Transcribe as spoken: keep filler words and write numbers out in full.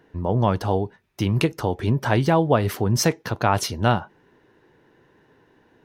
唔好外套，點擊圖片睇優惠款式及價錢啦